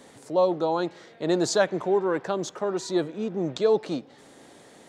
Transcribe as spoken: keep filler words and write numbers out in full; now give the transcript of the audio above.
flow going. And in the second quarter, it comes courtesy of Eden Gilkey.